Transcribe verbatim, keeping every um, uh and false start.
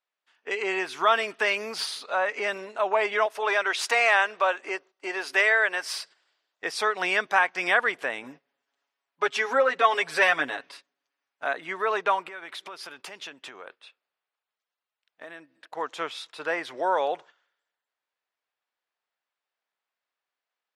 It is running things uh, in a way you don't fully understand, but it, it is there, and it's it's certainly impacting everything. But you really don't examine it. Uh, you really don't give explicit attention to it. And in of course, today's world,